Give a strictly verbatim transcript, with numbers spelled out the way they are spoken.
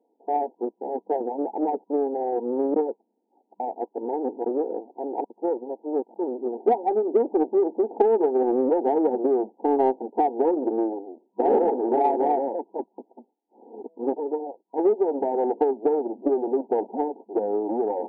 pastors and so I'm, I'm not seeing uh, New York uh, at the moment, but yeah, I'm, I'm curious. That's New York City. Yeah, yeah I mean, basically, if it's, it's cold over there in New York, all you gotta do is turn on some Top Gun to me. Right, right, right. I was in about on the first day of the being the Meatball Tax Day, you know.